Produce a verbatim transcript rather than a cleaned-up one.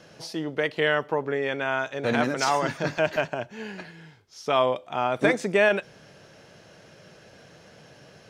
See you back here probably in, uh, in half minutes. an hour. So uh, thanks again.